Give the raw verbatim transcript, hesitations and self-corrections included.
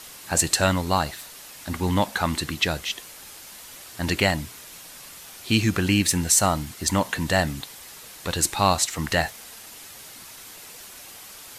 has eternal life and will not come to be judged. And again, he who believes in the Son is not condemned, but has passed from death